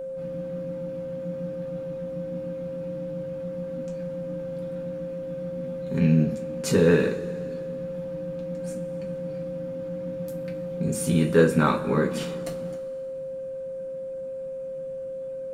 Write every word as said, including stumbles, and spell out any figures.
And to you can see it does not work.